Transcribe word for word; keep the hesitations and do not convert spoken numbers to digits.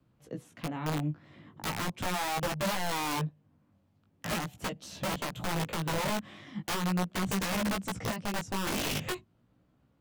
ist, keine Ahnung, Auto oder Bauer, Kfz-Mechatronikerin. Ähm, was ist ein kurzes, knackiges Wort?